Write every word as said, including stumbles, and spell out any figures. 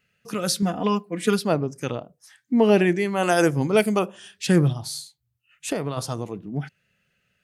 اذكر اسماء الله اكبر، وش الاسماء بذكرها؟ مغردين ما نعرفهم، لكن شيء بالعص شيء بالعص هذا الرجل